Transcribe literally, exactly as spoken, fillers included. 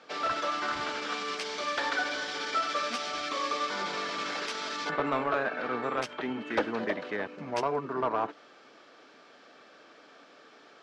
അപ്പം നമ്മളെ river rafting ചെയ്തുകൊണ്ടിരിക്കുക മുള കൊണ്ടുള്ള റാഫ്റ്റ്